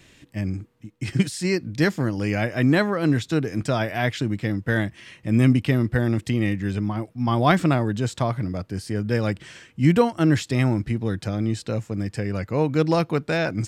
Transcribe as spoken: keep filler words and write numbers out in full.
and you see it differently. I, I never understood it until I actually became a parent and then became a parent of teenagers. And my, my wife and I were just talking about this the other day. Like, you don't understand when people are telling you stuff when they tell you like, oh, good luck with that. And